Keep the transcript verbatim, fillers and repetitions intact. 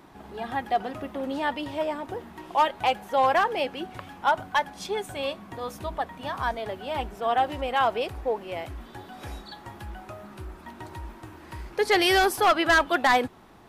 यहाँ double petunia भी है यहाँ पर, और एक्सोरा में भी अब अच्छे से दोस्तों पत्तियां आने लगी हैं। एक्सोरा भी मेरा अवेक हो गया है। तो चलिए दोस्तों अभी मैं आपको डाइन